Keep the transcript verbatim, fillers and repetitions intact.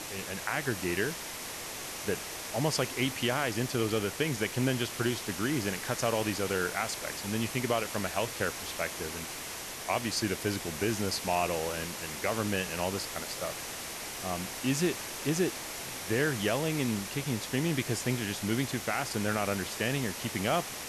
an aggregator that almost like A P Is into those other things that can then just produce degrees, and it cuts out all these other aspects. And then you think about it from a healthcare perspective, and obviously the physical business model and, and government and all this kind of stuff. Um, is it is it they're yelling and kicking and screaming because things are just moving too fast and they're not understanding or keeping up?